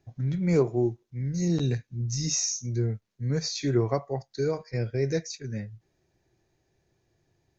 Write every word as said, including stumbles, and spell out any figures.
Numéro mille dix de Monsieur le rapporteur est rédactionnel.